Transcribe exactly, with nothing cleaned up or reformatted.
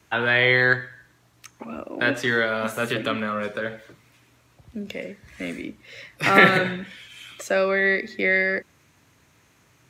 There. Whoa. That's your uh, that's your thumbnail right there. Okay, maybe. Um, so we're here